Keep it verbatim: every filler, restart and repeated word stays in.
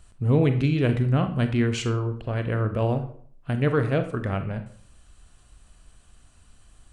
No, indeed, I do not, my dear sir, replied Arabella. I never have forgotten it.